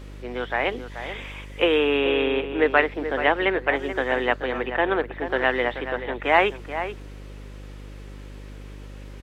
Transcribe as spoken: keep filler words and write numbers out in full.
de Israel. Eh, me parece intolerable, me parece intolerable el apoyo americano, me parece intolerable la situación que hay.